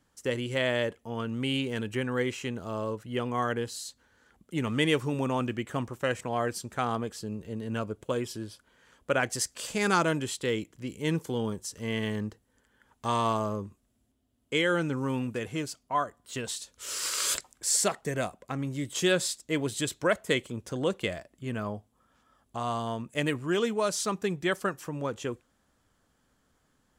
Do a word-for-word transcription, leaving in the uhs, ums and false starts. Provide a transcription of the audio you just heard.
that he had on me and a generation of young artists, you know, many of whom went on to become professional artists in comics and in other places. But I just cannot understate the influence and uh, air in the room that his art just sucked it up. I mean, you just, it was just breathtaking to look at, you know. Um, and it really was something different from what Joe